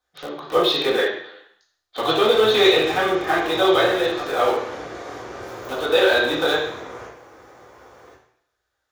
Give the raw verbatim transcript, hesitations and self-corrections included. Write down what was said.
فكنت بامشي كده يعني. فكنت باجي ماشي امتحان امتحان كده وبعدين الاقي الخط الاول. فابتدائي قد ايه تلاتة.